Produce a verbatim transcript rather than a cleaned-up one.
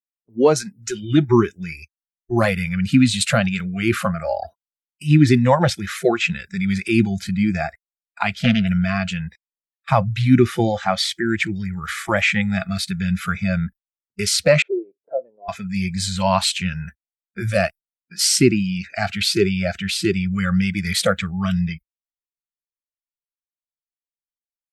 wasn't deliberately writing. I mean, he was just trying to get away from it all. He was enormously fortunate that he was able to do that. I can't even imagine how beautiful, how spiritually refreshing that must have been for him, especially coming off of the exhaustion that city after city after city where maybe they start to run together.